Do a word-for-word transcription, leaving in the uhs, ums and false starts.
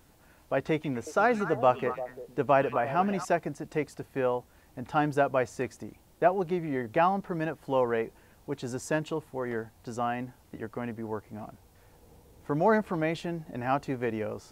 by taking the size of the bucket, divide it by how many seconds it takes to fill, and times that by sixty. That will give you your gallon per minute flow rate, which is essential for your design that you're going to be working on. For more information and how-to videos,